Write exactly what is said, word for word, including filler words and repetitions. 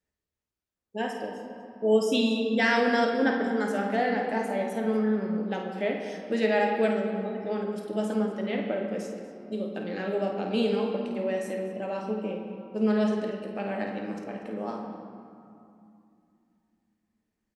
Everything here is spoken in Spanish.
Gastos. O si ya una una persona se va a quedar en la casa, ya sea el hombre o la mujer, pues llegar a acuerdos, ¿no? De que, bueno, pues tú vas a mantener, pero pues, digo, también algo va para mí, ¿no? Porque yo voy a hacer un trabajo que, pues, no le vas a tener que pagar a alguien más para que lo haga.